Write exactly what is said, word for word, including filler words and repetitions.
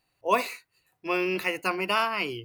โอ๊ยมึงใครจะจำไม่ได้